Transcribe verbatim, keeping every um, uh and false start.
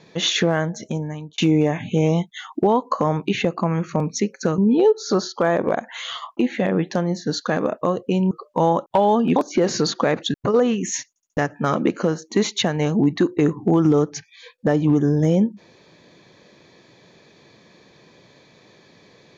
restaurant in Nigeria here. Welcome. If you're coming from TikTok, new subscriber, if you're a returning subscriber, or in or or you not yet subscribed to, please that now, because this channel we do a whole lot that you will learn